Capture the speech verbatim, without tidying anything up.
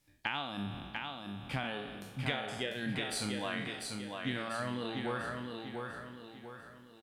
Alan, Alan, kind of got together and did some like, get some like, you know, in our own little work, our own little work.